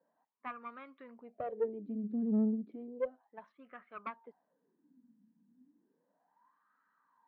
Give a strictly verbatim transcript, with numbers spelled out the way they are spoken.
Dal momento in cui perdono i genitori in un incendio, la sfiga si abbatte